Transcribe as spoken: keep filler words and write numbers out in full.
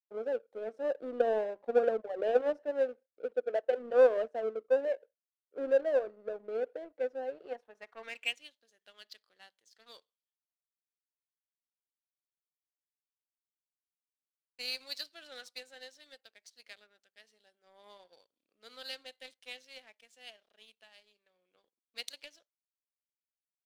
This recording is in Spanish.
el queso y lo, como lo molemos con el, el chocolate, no, o sea, uno coge, uno lo, lo mete el queso ahí y después se come el queso y después se toma el chocolate. Es como, sí, muchas personas piensan eso y me toca explicarles, me toca decirles, no, no, no le mete el queso y deja que se derrita ahí, no, no, mete el queso